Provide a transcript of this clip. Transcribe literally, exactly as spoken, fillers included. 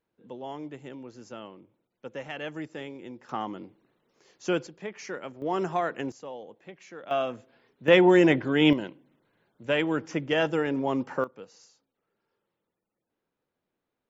that belonged to him was his own, but they had everything in common. So it's a picture of one heart and soul, a picture of they were in agreement. They were together in one purpose.